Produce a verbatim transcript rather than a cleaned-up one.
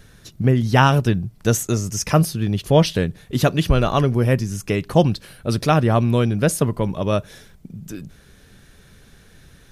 Milliarden. Das, also das kannst du dir nicht vorstellen. Ich habe nicht mal eine Ahnung, woher dieses Geld kommt. Also klar, die haben einen neuen Investor bekommen, aber d-